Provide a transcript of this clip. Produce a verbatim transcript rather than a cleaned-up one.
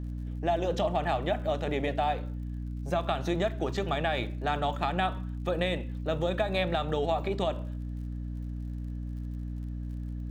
là lựa chọn hoàn hảo nhất ở thời điểm hiện tại. Rào cản duy nhất của chiếc máy này là nó khá nặng, vậy nên là với các anh em làm đồ họa kỹ thuật,